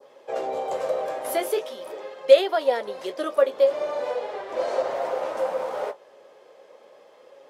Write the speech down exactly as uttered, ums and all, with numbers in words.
శశికి Devayani ఎదురుపడితే